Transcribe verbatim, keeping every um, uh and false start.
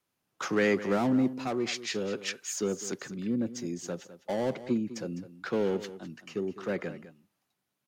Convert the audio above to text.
Craigrowney Parish Church serves the communities of Ard Peaton, Cove and Kilcreggan.